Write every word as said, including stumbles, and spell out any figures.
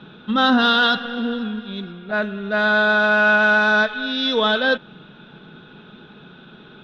أمهاتهم إلا اللائي ولدنهم